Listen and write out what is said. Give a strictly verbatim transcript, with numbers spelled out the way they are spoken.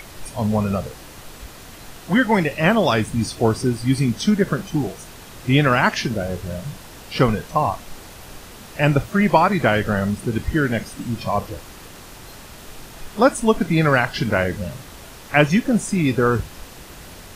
on one another. We're going to analyze these forces using two different tools, the interaction diagram, shown at top, and the free body diagrams that appear next to each object. Let's look at the interaction diagram. As you can see, there are